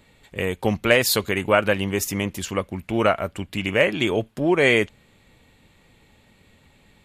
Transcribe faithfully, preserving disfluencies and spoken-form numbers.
eh, complesso che riguarda gli investimenti sulla cultura a tutti i livelli, oppure